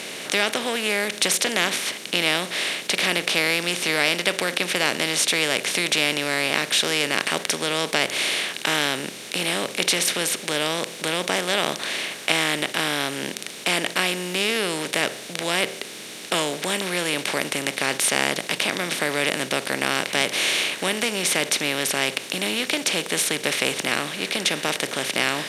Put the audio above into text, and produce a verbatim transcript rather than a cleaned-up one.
throughout the whole year, just enough, you know, to kind of carry me through. I ended up working for that ministry like through January actually, and that helped a little, but um, you know, it just was little, little by little. And um, and I knew that what, oh, one really important thing that God said, I can't remember if I wrote it in the book or not, but one thing he said to me was like, you know, you can take this leap of faith now. You can jump off the cliff now.